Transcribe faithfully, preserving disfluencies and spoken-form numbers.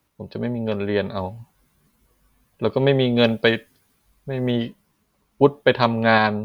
ผมจะไม่มีเงินเรียนเอาแล้วก็ไม่มีเงินไปไม่มีวุฒิไปทำงาน